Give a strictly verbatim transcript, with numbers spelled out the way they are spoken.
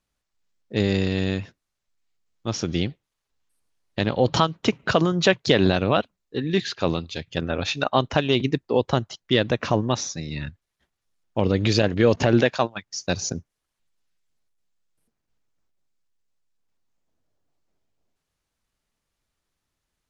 Ee, Nasıl diyeyim? Yani otantik kalınacak yerler var. e, Lüks kalınacak yerler var. Şimdi Antalya'ya gidip de otantik bir yerde kalmazsın yani. Orada güzel bir otelde kalmak istersin.